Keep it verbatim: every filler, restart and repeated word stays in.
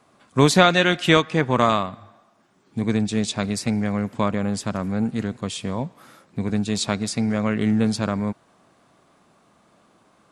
롯의 아내를 기억해 보라. 누구든지 자기 생명을 구하려는 사람은 잃을 것이요 누구든지 자기 생명을 잃는 사람은